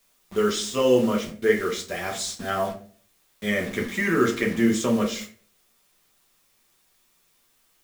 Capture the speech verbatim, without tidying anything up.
there's so much bigger staffs now, and computers can do so much